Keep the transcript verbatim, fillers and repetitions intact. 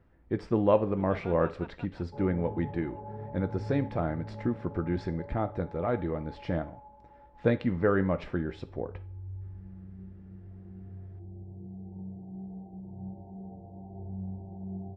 It's the love of the martial arts which keeps us doing what we do, and at the same time, it's true for producing the content that I do on this channel. Thank you very much for your support.